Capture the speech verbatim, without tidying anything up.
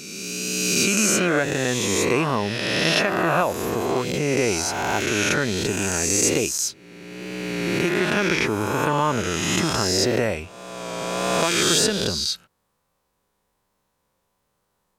We recommend you stay home and check your health for fourteen days after returning to the United States. Take your temperature with a thermometer two times a day. Watch for symptoms.